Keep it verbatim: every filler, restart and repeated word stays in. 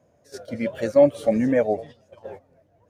qui lui présente son numéro.